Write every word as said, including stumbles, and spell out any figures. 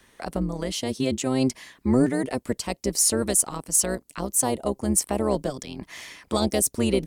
of a militia he had joined murdered a protective service officer outside Oakland's federal building. Blancas pleaded